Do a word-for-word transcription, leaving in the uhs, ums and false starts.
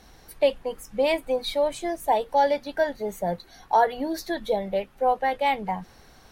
Techniques based in socio-psychological research are used to generate propaganda.